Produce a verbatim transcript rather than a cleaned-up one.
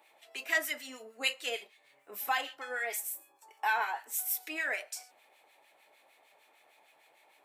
because of you wicked, viperous uh, spirit.